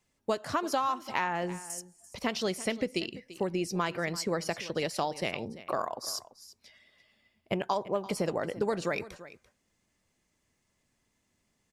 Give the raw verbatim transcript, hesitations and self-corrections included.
what comes off as potentially sympathy for these migrants who are sexually assaulting girls. And I'll, I'll say the word. The word is rape.